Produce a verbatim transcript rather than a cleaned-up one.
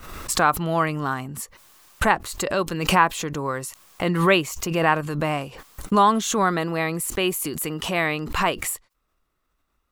stop mooring lines, prepped to open the capture doors, and raced to get out of the bay. Longshoremen wearing spacesuits and carrying pikes